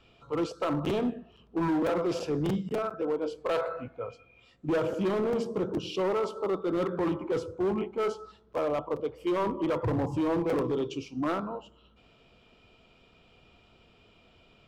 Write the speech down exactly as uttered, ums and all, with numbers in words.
pero es también un lugar de semilla de buenas prácticas, de acciones precursoras para tener políticas públicas para la protección y la promoción de los derechos humanos,